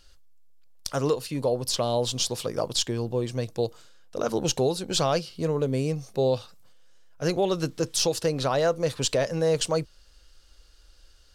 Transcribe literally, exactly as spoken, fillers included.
I had a little few go with trials and stuff like that with schoolboys, mate, but the level was good, it was high, you know what I mean? But I think one of the, the tough things I had, Mick, was getting there, because my